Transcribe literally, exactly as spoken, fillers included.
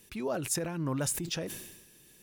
più alzeranno l'asticella